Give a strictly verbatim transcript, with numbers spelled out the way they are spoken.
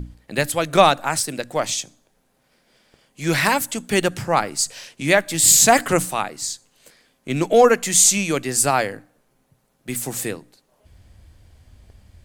And that's why God asked him that question. You have to pay the price. You have to sacrifice in order to see your desire be fulfilled.